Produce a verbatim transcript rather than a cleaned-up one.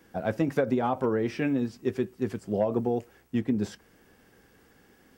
I think that the operation is, if it if it's loggable, you can describe